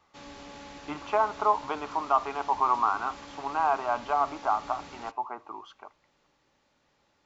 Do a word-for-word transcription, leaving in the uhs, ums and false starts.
Il centro venne fondato in epoca romana su un'area già abitata in epoca etrusca.